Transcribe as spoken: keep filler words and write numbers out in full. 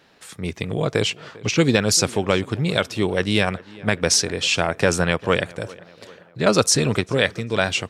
meeting volt, és most röviden összefoglaljuk, hogy miért jó egy ilyen megbeszéléssel kezdeni a projektet. Ugye az a célunk egy projekt indulásakor,